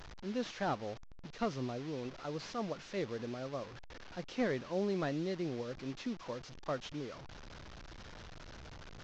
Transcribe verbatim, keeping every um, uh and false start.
In this travel, because of my wound, I was somewhat favored in my load. I carried only my knitting work and two quarts of parched meal.